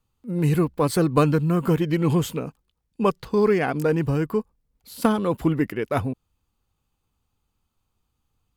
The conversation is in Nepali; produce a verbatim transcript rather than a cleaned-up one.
मेरो पसल बन्द नगरिदिनुहोस् न। म थोरै आम्दानी भएको सानो फुल विक्रेता हुँ।